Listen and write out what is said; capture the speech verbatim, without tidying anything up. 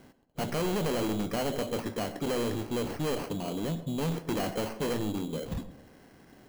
A causa de la limitada capacitat i la legislació somàlia, molts pirates eren lliures.